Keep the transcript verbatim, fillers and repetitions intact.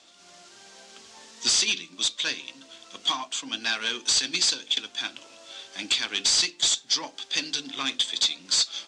The ceiling was plain, apart from a narrow semicircular panel, and carried six drop pendant light fittings